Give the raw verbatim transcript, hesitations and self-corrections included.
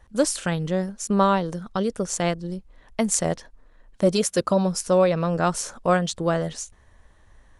The stranger smiled a little sadly and said, "That is the common story among us orange dwellers."